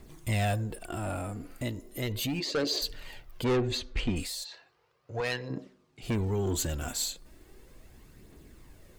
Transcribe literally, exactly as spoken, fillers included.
And um, and and Jesus gives peace when he rules in us.